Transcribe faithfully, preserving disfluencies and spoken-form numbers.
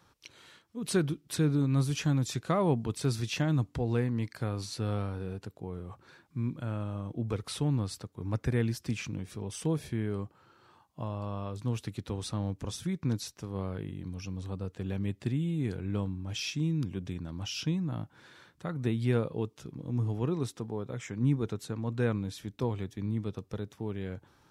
Ну, це, це надзвичайно цікаво, бо це, звичайно, полеміка з такою у Бергсона, з такою матеріалістичною філософією, знову ж таки, того самого просвітництва, і можемо згадати «Ля метрі», «Льом машин», «Людина-машина», так, де є, от ми говорили з тобою, так, що нібито це модерний світогляд, він нібито перетворює